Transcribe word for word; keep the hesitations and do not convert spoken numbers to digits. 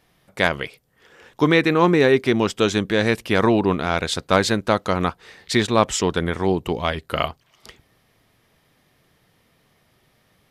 Kävi. Kun mietin omia ikimuistoisimpia hetkiä ruudun ääressä tai sen takana, siis lapsuuteni ruutuaikaa,